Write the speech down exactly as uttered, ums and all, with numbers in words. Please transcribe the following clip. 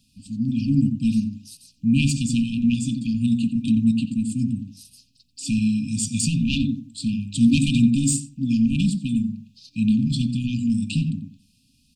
de Fórmula uno, pero no es que sea más cerca de un equipo que en un equipo de fútbol. O sea, es, es igual, o sea, son diferentes labores, pero en ambos hay trabajo de equipo.